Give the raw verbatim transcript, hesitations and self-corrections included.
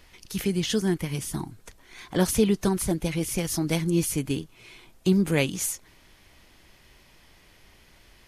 qui fait des choses intéressantes. Alors c'est le temps de s'intéresser à son dernier C D, Embrace.